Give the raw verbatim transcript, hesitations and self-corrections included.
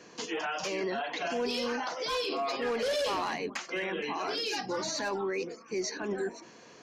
In twenty twenty-five, Grandpa will celebrate his hundredth